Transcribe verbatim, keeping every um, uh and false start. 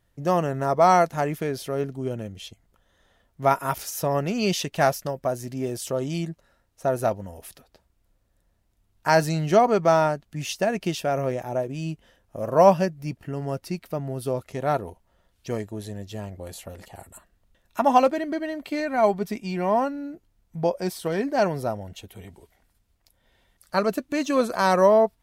میدان نبرد حریف اسرائیل گویا نمیشیم و افسانه شکست ناپذیری اسرائیل سر زبون افتاد. از اینجا به بعد بیشتر کشورهای عربی راه دیپلماتیک و مذاکره رو جایگزین جنگ با اسرائیل کردن. اما حالا بریم ببینیم که روابط ایران با اسرائیل در اون زمان چطوری بود. البته بجز عرب